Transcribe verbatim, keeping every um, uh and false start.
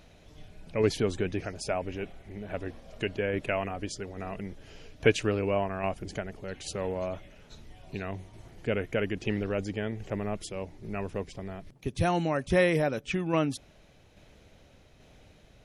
It always feels good to kind of salvage it and have a good day. Callan obviously went out and pitched really well, and our offense kind of clicked. So, uh, you know, got a got a good team in the Reds again coming up. So now we're focused on that. Ketel Marte had a two runs.